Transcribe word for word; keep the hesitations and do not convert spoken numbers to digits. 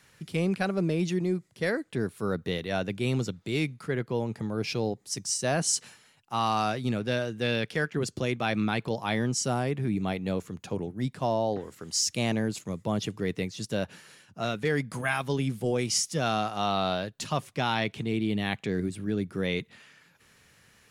became kind of a major new character for a bit. Uh, the game was a big critical and commercial success. Uh, you know, the the character was played by Michael Ironside, who you might know from Total Recall or from Scanners, from a bunch of great things. Just a, a very gravelly voiced, uh, uh, tough guy Canadian actor who's really great.